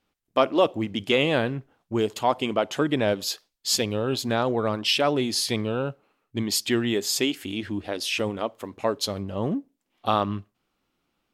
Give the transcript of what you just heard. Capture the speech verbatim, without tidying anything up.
But look, we began with talking about Turgenev's singers. Now we're on Shelley's singer, the mysterious Safie, who has shown up from parts unknown. Um,